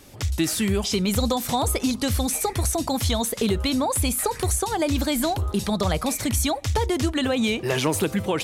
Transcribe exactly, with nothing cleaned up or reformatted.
T'es sûr? Chez Maison d'Enfance, ils te font cent pour cent confiance et le paiement, c'est cent pour cent à la livraison. Et pendant la construction, pas de double loyer. L'agence la plus proche.